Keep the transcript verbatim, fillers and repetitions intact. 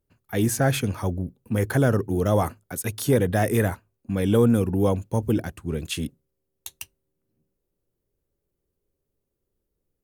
A yi sashin hagu mai kalar ɗorawa a tsakiyar da'ira mai launin ruwan purple a Turance.